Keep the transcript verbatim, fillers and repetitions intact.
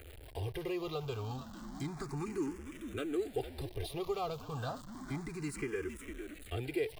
Auto డ్రైవర్లందరూ ఇంతకు ముందు నన్ను ఒక్క ప్రశ్న కూడా అడగకుండా ఇంటికి తీసుకెళ్లారు. అందుకే